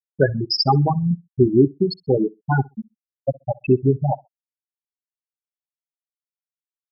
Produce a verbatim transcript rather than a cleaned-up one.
but with someone who reaches for your hand but touches your heart.